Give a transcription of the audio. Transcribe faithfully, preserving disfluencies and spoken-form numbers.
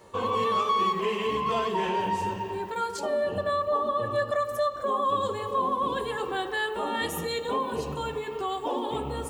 І прочим на воні кров цукрові воні, в мене весь сіньочко від того не